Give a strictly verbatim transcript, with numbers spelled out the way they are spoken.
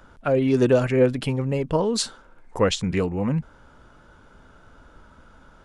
Are you the daughter of the King of Naples? Questioned the old woman.